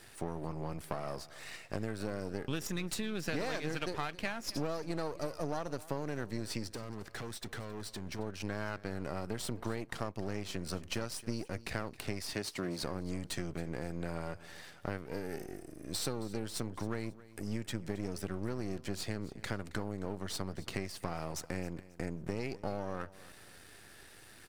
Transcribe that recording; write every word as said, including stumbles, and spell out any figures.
four one one files. And there's a... There, Listening to? Is that yeah, like, is it a podcast? Well, you know, a, a lot of the phone interviews he's done with Coast to Coast and George Knapp, and uh, there's some great compilations of just the account case histories on YouTube. And, and uh, I've, uh, so there's some great YouTube videos that are really just him kind of going over some of the case files, and, and they are...